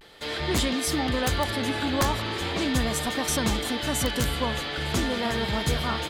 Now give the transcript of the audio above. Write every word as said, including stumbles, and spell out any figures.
Le gémissement de la porte du couloir. Il ne laissera personne entrer, pas cette fois. Il est là, le roi des rats.